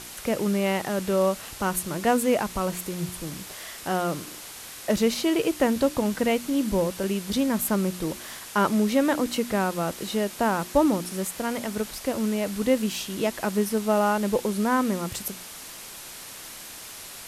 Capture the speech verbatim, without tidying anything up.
unie do pásma Gazy a Palestincům. Řešili i tento konkrétní bod lídři na summitu a můžeme očekávat, že ta pomoc ze strany Evropské unie bude vyšší, jak avizovala nebo oznámila